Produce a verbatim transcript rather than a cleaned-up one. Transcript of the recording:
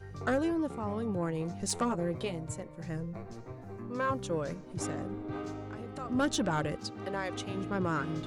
Early on the following morning, his father again sent for him. "Mountjoy," he said, "I have thought much about it, and I have changed my mind.